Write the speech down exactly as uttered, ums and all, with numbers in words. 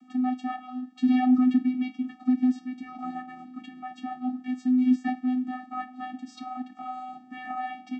to my channel. Today I'm going to be making the quickest video I have ever put in my channel. It's a new segment that I plan to start uh, where I take